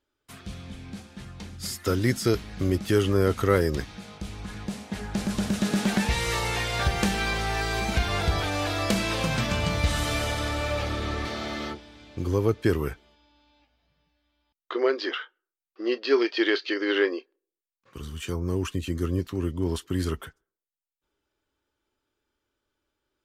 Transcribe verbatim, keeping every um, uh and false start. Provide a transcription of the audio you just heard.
Столица мятежной окраины. Глава первая. «Командир, не делайте резких движений», — прозвучал в наушнике гарнитуры голос призрака.